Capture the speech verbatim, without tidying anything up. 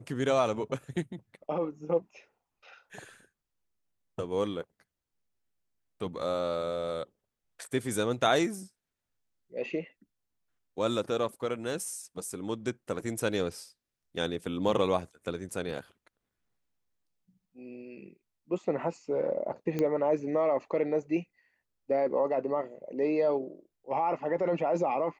كبيرة أوي على بقك. اه بالظبط. طب أقول لك، تبقى تختفي زي ما أنت عايز، ماشي. ولا تقرا أفكار الناس بس لمدة ثلاثين ثانية بس، يعني في المرة الواحدة ثلاثين ثانية آخرك. مم، بص انا حاسس اختفي زي ما انا عايز، ان اعرف افكار الناس دي ده يبقى وجع دماغ ليا و... وهعرف حاجات انا مش عايز اعرفها.